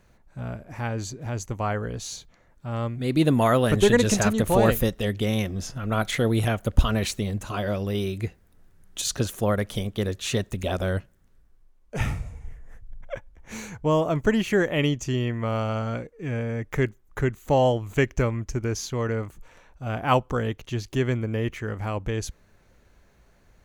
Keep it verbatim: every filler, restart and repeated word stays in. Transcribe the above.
uh, has has the virus. Um, Maybe the Marlins should just have to playing. forfeit their games. I'm not sure we have to punish the entire league just because Florida can't get its shit together. Well, I'm pretty sure any team uh, uh, could could fall victim to this sort of uh, outbreak, just given the nature of how baseball